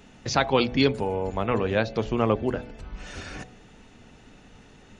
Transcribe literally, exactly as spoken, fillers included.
Saco el tiempo, Manolo, ya esto es una locura.